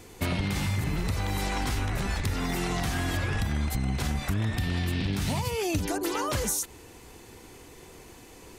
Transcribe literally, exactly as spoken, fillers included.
Hey, good morning.